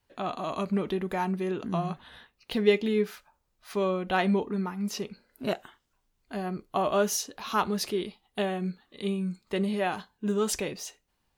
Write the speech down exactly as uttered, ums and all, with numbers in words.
at, at opnå det, du gerne vil, mm. og kan virkelig f- få dig i mål med mange ting. Ja. Um, og også har måske um, en, denne her lederskabs